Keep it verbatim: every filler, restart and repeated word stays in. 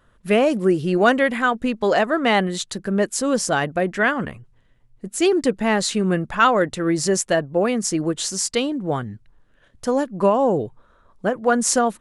Vaguely, he wondered how people ever managed to commit suicide by drowning. It seemed to pass human power to resist that buoyancy which sustained one, to let go, let oneself